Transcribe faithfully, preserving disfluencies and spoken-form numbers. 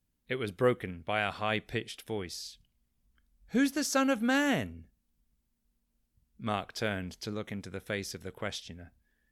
It was broken by a high-pitched voice. "Who's the Son of Man?" Mark turned to look into the face of the questioner.